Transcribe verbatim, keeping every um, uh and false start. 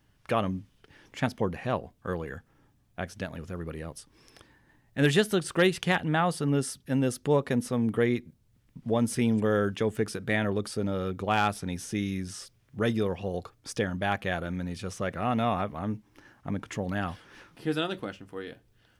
got him transported to hell earlier, accidentally with everybody else. And there's just this great cat and mouse in this in this book, and some great one scene where Joe Fixit Banner looks in a glass and he sees regular Hulk staring back at him, and he's just like, "Oh no, I'm I'm, I'm in control now." Here's another question for you: